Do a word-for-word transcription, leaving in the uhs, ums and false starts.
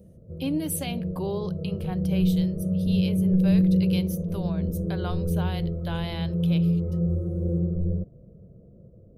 In the Saint Gall incantations, he is invoked against thorns alongside Dian Cecht.